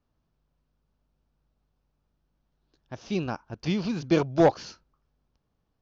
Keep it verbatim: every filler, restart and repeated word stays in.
афина отвяжи sberbox